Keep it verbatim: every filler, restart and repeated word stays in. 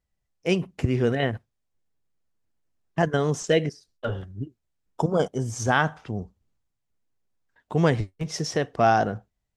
É incrível, né? Cada um segue sua vida. Como é exato, como a gente se separa.